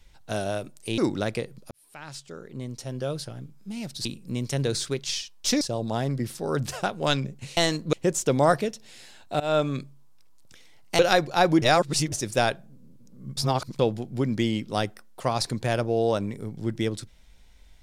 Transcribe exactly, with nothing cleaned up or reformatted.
uh, a like a, a faster Nintendo. So I may have to see Nintendo Switch two. Sell mine before that one and hits the market. Um, but I I would have perceived if that was not wouldn't be like cross compatible and would be able to.